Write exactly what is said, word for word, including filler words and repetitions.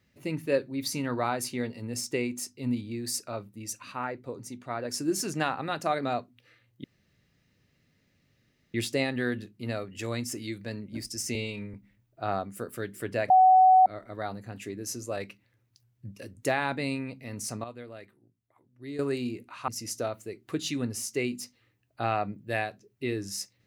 I think that we've seen a rise here in, in this state in the use of these high potency products. So this is not, I'm not talking about your standard, you know, joints that you've been used to seeing um, for, for, for decades around the country. This is like dabbing and some other like really high potency stuff that puts you in a state um, that is